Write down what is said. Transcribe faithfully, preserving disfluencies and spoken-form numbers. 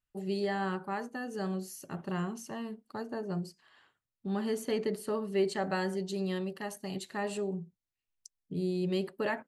Vi há quase dez anos atrás, é, quase dez anos, uma receita de sorvete à base de inhame e castanha de caju. E meio que por